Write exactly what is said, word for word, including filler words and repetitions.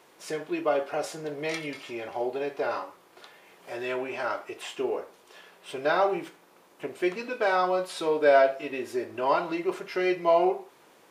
simply by pressing the menu key and holding it down. And there we have it stored. So now we've configured the balance so that it is in non-legal for trade mode.